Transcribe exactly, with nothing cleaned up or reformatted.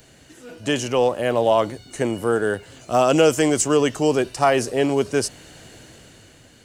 digital analog converter. Uh, another thing that's really cool that ties in with this